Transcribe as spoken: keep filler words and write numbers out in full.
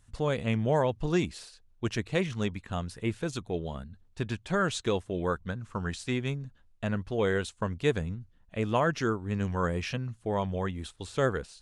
employ a moral police, which occasionally becomes a physical one, to deter skillful workmen from receiving and employers from giving a larger remuneration for a more useful service.